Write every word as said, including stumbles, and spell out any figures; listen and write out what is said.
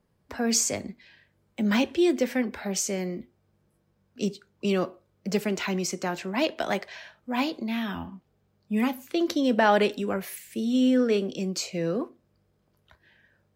person. It might be a different person each, you know, a different time you sit down to write, but like right now, you're not thinking about it, you are feeling into